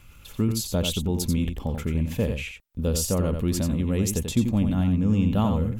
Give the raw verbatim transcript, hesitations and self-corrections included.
fruits, vegetables, meat, poultry, and fish. The startup recently raised a two point nine million dollars